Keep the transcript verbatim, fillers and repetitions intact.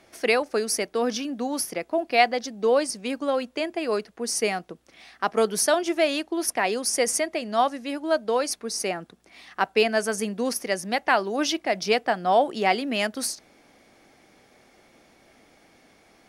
Sofreu foi o setor de indústria, com queda de dois vírgula oitenta e oito por cento. A produção de veículos caiu sessenta e nove vírgula dois por cento. Apenas as indústrias metalúrgica, de etanol e alimentos